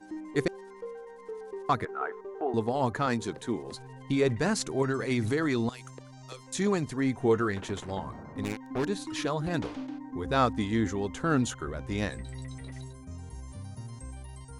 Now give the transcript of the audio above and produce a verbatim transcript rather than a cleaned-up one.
If a pocket knife full of all kinds of tools, he had best order a very light one of two and three quarter inches long and a tortoise shell handle, without the usual turn screw at the end.